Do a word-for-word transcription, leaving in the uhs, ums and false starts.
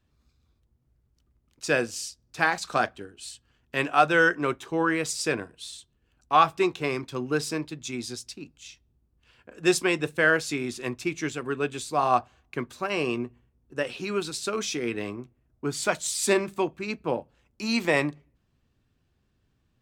It says, tax collectors and other notorious sinners often came to listen to Jesus teach. This made the Pharisees and teachers of religious law complain that he was associating with such sinful people, even